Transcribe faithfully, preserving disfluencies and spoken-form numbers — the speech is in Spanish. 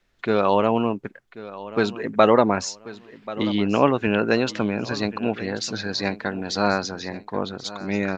que ahora uno pues eh, valora más. Y no, los finales de años también se hacían como fiestas, se hacían carne asadas, se hacían cosas, comida.